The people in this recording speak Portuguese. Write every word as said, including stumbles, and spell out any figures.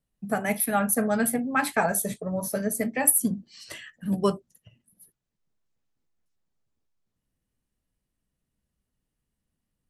Tá, né? Que final de semana é sempre mais caro. Essas promoções é sempre assim. Eu bot-